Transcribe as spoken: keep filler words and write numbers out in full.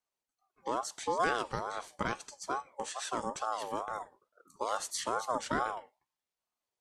Więc przyznaje pan, że w praktyce musi się uczynić wybór dwunastu różnych.